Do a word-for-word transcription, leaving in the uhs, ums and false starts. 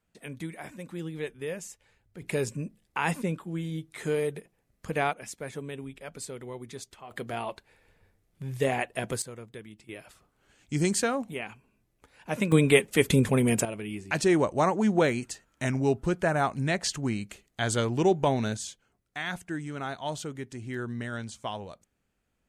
And, dude, I think we leave it at this because I think we could put out a special midweek episode where we just talk about that episode of W T F. You think so? Yeah. I think we can get fifteen, twenty minutes out of it easy. I tell you what, why don't we wait and we'll put that out next week as a little bonus after you and I also get to hear Marin's follow-up.